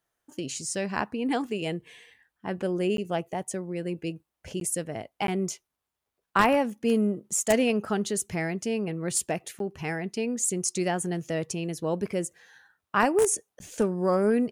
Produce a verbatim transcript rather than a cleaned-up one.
She's so happy and healthy. And I believe like that's a really big piece of it. And I have been studying conscious parenting and respectful parenting since two thousand thirteen as well, because I was thrown